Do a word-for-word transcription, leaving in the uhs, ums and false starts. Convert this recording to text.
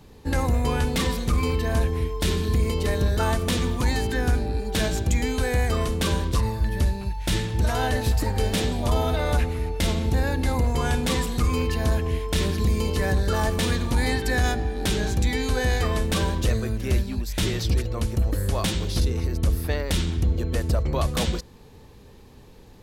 No one mislead you, just lead your life with wisdom. Just do it, my children. Blood is thicker than water. Don't let no one mislead you, just lead your life with wisdom. Just do it, my children. Never get used, scared straight, don't give a fuck. When shit hits the fan, you better buck up with